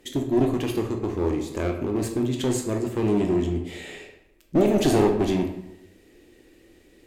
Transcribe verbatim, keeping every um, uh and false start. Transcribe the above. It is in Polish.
tu w góry chociaż trochę pochodzić, tak? No spędzić czas z bardzo fajnymi ludźmi. Nie wiem, czy za rok będzie